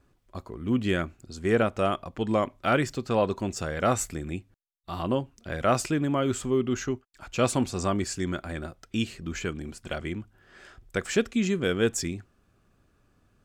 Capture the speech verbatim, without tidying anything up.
ako ľudia, zvieratá a podľa Aristotela dokonca aj rastliny. Áno, aj rastliny majú svoju dušu a časom sa zamyslíme aj nad ich duševným zdravím. Tak všetky živé veci,